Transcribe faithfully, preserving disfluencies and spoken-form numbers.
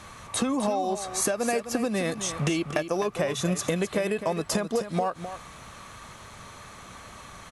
Two holes seven eighths of an inch deep at the locations indicated on the template marked